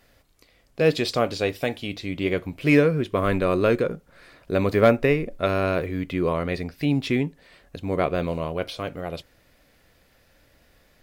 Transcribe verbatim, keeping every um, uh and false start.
There's just time to say thank you to Diego Cumplido, who's behind our logo, La Motivante, uh, who do our amazing theme tune. There's more about them on our website, Morales.